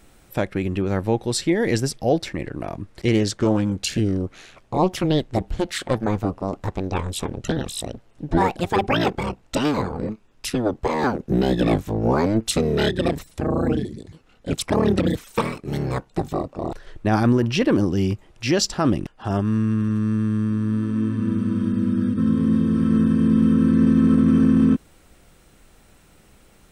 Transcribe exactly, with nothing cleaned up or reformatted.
effect we can do with our vocals here is this alternator knob. It is going to alternate the pitch of my vocal up and down simultaneously. But if I bring it back down to about negative one to negative three, it's going to be fattening up the vocal. Now I'm legitimately just humming. Hum.